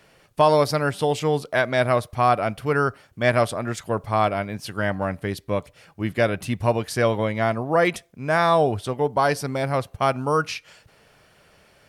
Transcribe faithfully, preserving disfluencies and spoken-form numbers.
Follow us on our socials at Madhouse Pod on Twitter, Madhouse underscore pod on Instagram or on Facebook. We've got a TeePublic sale going on right now, so go buy some Madhouse Pod merch.